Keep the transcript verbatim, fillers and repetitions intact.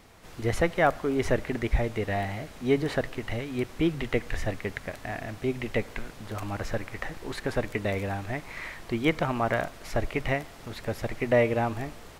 जैसा कि आपको ये सर्किट दिखाई दे रहा है, ये जो सर्किट है ये पीक डिटेक्टर सर्किट का पीक डिटेक्टर जो हमारा सर्किट है उसका सर्किट डायग्राम है। तो ये तो हमारा सर्किट है, उसका सर्किट डायग्राम है।